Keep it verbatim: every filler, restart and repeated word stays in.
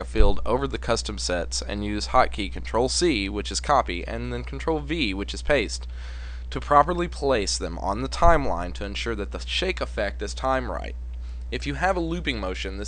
field over the custom sets and use hotkey control C, which is copy, and then control V, which is paste, to properly place them on the timeline to ensure that the shake effect is time right. If you have a looping motion, this